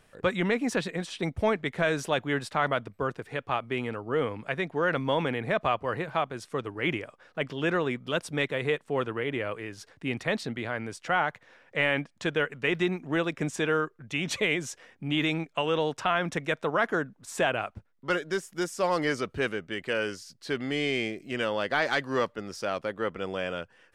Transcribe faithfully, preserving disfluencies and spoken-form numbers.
But you're making such an interesting point because, like, we were just talking about the birth of hip-hop being in a room. I think we're at a moment in hip-hop where hip-hop is for the radio. Like, literally, let's make a hit for the radio is the intention behind this track. And to their, they didn't really consider D Js needing a little time to get the record set up. But this this song is a pivot because, to me, you know, like, I, I grew up in the South. I grew up in Atlanta.